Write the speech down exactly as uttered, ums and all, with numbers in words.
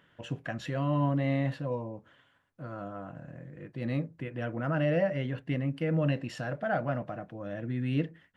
o sus canciones, o uh, tienen, de alguna manera ellos tienen que monetizar para, bueno, para poder vivir